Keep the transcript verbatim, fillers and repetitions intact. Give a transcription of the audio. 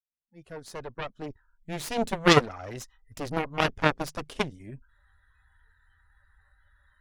Miko said abruptly, "You seem to realize it is not my purpose to kill you."